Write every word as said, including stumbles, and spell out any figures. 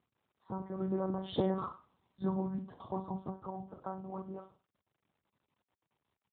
Saint-Muriel-la-Machère, zéro huit trois cent cinquante à Noyers.